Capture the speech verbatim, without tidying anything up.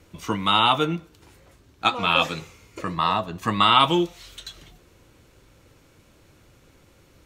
From Marvin. Up Marvin. From Marvin. From Marvel.